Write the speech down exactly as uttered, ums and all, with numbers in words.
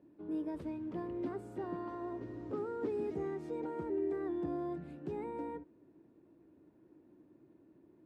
네가 생각났어. 우리 다시 만날래.